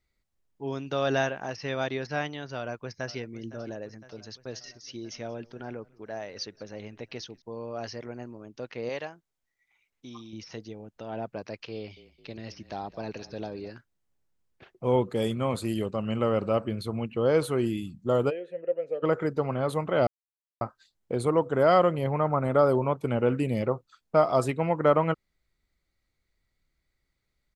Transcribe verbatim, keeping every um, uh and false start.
Un dólar hace varios años, ahora cuesta cien mil dólares. Entonces, pues sí se ha vuelto una locura eso. Y pues hay gente que supo hacerlo en el momento que era y se llevó toda la plata que, que necesitaba para el resto de la vida. Ok, no, sí, yo también la verdad pienso mucho eso y la verdad yo siempre he pensado que las criptomonedas son reales. Eso lo crearon y es una manera de uno tener el dinero. O sea, así como crearon